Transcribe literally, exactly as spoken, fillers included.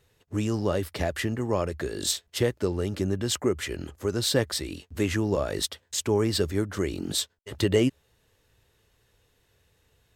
Real-life captioned eroticas. Check the link in the description for the sexy, visualized stories of your dreams. Today